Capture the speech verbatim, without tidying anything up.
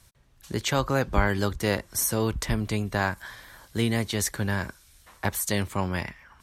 The chocolate bar looked so tempting that Lena just couldn't abstain from it.